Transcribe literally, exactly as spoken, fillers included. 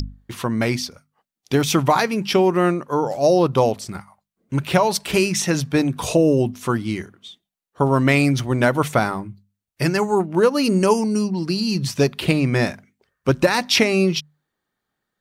from Mesa. Their surviving children are all adults now. Mikkel's case has been cold for years. Her remains were never found, and there were really no new leads that came in. But that changed